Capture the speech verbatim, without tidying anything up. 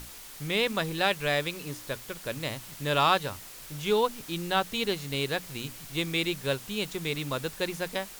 में महिला driving instructor कन्नै नराज आं जे ओह् इन्ना धीरज नेईं रखदी जे मेरी गलतियें च मेरी मदद करी सकै।